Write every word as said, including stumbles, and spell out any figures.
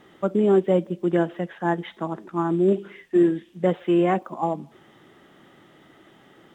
Mi az egyik, ugye a szexuális tartalmú veszélyek a